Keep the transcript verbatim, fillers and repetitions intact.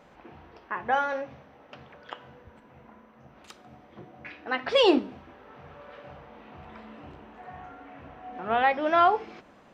I done. And I clean. And what I do now?